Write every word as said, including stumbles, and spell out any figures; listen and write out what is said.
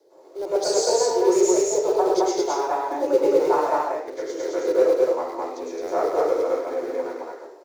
Una persona deve essere partecipare, come deve fare?